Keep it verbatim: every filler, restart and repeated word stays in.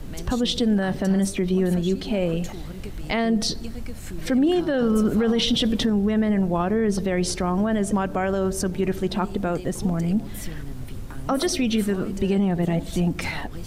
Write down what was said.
It's published in the Feminist Review in the U K. And for me, the relationship between women and water is a very strong one, as Maud Barlow so beautifully talked about this morning. I'll just read you the beginning of it, I think.